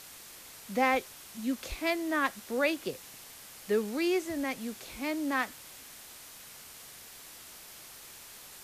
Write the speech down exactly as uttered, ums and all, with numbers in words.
that you cannot break it. The reason that you cannot